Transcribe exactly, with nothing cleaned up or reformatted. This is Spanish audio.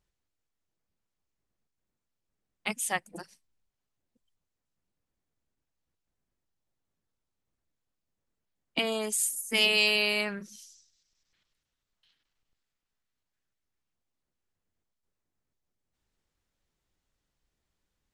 Exacto. Este,